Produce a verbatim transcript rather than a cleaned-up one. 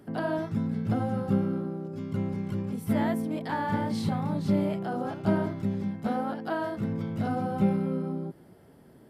Oh, oh, et ça se met à changer. Oh, oh, oh, oh, oh.